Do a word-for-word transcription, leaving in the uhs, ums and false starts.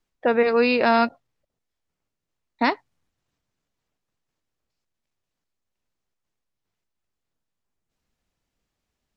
তবে ওই আহ, হ্যাঁ।